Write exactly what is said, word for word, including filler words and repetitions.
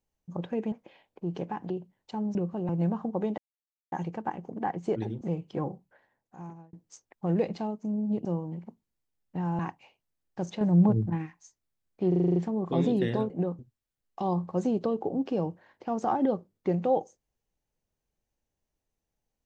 có thuê bên thì cái bạn đi trong được là nếu mà không có biên đạo thì các bạn cũng đại diện Lý. để kiểu à, huấn luyện cho những giờ à, lại tập cho nó mượt Ừ. mà. Thì xong rồi có Tôi nghĩ gì thế tôi được ờ có gì tôi cũng kiểu theo dõi được tiến độ.